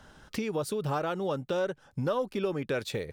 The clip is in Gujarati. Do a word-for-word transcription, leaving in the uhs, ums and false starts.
થી વસુધારાનું અંતર નવ કિલોમીટર છે.